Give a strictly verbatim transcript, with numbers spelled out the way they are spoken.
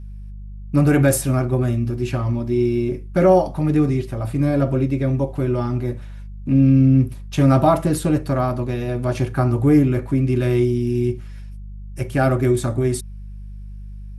non dovrebbe essere un argomento, diciamo, di... però come devo dirti, alla fine la politica è un po' quello anche. Mm, c'è una parte del suo elettorato che va cercando quello e quindi lei è chiaro che usa questo.